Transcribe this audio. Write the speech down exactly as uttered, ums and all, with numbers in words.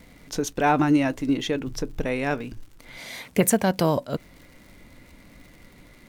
správanie a tie nežiaduce prejavy. Keď sa táto